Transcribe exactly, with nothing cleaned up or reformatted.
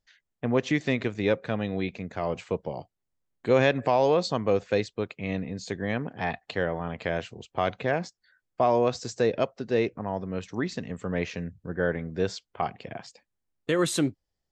and what you think of the upcoming week in college football. Go ahead and follow us on both Facebook and Instagram at Carolina Casuals Podcast. Follow us to stay up to date on all the most recent information regarding this podcast. There were some